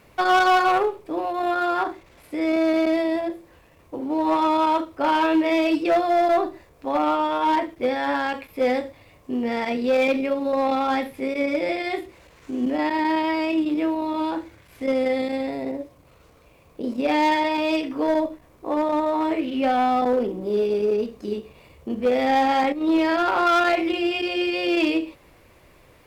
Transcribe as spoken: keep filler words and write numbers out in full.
多是我可没有подаксет мейлосис мейлосис Jego ожауники бедняли